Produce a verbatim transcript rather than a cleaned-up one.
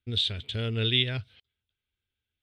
Saturnalia,